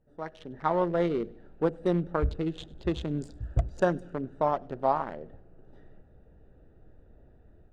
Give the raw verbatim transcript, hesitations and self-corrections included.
reflection, how allayed, what thin partitions sense from thought divide?